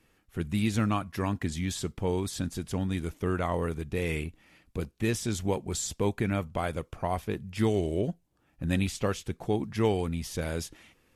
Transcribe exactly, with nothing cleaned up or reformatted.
For these are not drunk as you suppose, since it's only the third hour of the day, but this is what was spoken of by the prophet Joel. And then he starts to quote Joel, and he says,